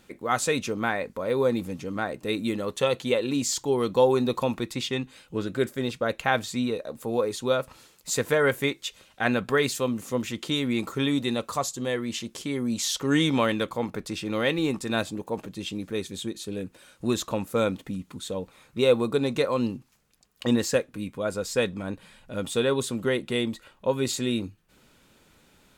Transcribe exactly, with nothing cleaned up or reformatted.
I say dramatic, but it weren't even dramatic. They, you know, Turkey at least score a goal in the competition. It was a good finish by Kavzi for what it's worth. Seferovic and a brace from, from Shaqiri, including a customary Shaqiri screamer in the competition or any international competition he plays for Switzerland, was confirmed, people. So, yeah, we're going to get on in a sec, people, as I said, man. Um, so there were some great games. Obviously,